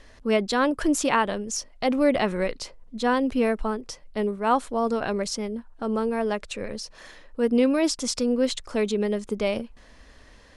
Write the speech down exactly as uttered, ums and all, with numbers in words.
We had John Quincy Adams, Edward Everett, John Pierpont, and Ralph Waldo Emerson among our lecturers, with numerous distinguished clergymen of the day.